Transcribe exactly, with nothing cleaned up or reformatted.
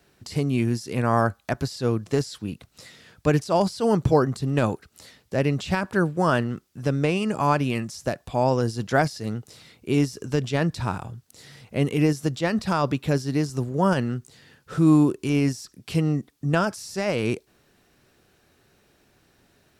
continues in our episode this week. But it's also important to note that in chapter one, the main audience that Paul is addressing is the Gentile. And it is the Gentile because it is the one who is can not say